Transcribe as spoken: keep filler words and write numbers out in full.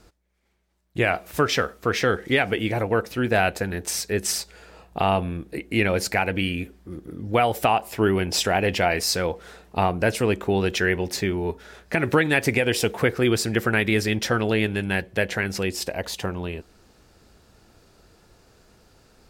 Yeah, for sure. For sure. Yeah. But you got to work through that. And it's, it's, um, you know, it's got to be well thought through and strategized. So um, that's really cool that you're able to kind of bring that together so quickly with some different ideas internally, and then that, that translates to externally.